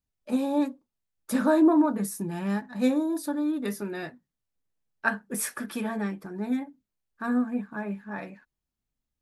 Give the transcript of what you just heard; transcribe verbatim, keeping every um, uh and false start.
えー、じゃがいももですね。えー、それいいですね。あ、薄く切らないとね。はいはいはい。